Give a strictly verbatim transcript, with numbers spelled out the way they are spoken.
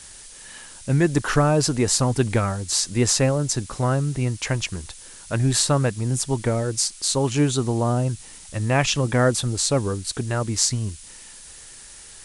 Amid the cries of the assaulted guards, the assailants had climbed the entrenchment, on whose summit municipal guards, soldiers of the line, and National Guards from the suburbs could now be seen.